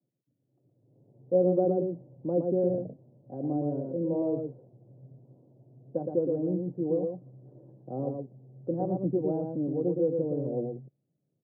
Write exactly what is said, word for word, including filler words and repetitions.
Hey everybody, Mike here at my uh, in-laws' backyard range, if you will. Uh, been having some people ask me, what is there to learn?